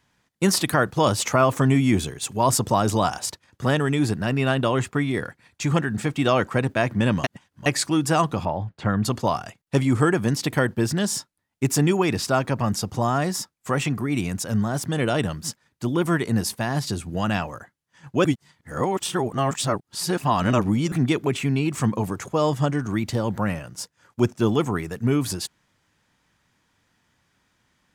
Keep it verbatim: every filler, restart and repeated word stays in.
Instacart Plus trial for new users while supplies last. Plan renews at ninety-nine dollars per year. two hundred fifty dollars credit back minimum. Excludes alcohol. Terms apply. Have you heard of Instacart Business? It's a new way to stock up on supplies, fresh ingredients, and last-minute items delivered in as fast as one hour. Whether you can get what you need from over twelve hundred retail brands with delivery that moves as